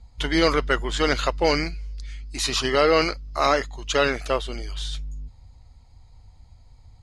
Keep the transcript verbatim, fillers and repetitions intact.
tuvieron repercusión en Japón y se llegaron a escuchar en Estados Unidos.